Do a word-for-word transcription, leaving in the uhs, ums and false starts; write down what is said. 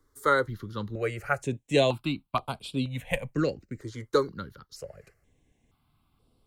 therapy, for example, where you've had to delve deep, but actually you've hit a block because you don't know that side.